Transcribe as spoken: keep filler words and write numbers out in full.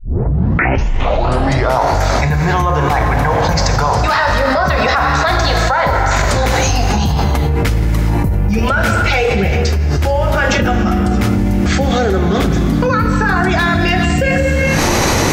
Hurry up. In the middle of the night with no place to go. You have your mother, you have plenty of friends. Well, pay me. You must pay rent. four hundred a month. four hundred a month? Oh, I'm sorry, I meant six.